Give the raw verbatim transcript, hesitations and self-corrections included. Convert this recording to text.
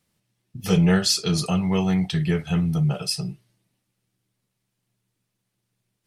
The nurse is unwilling to give him the medicine.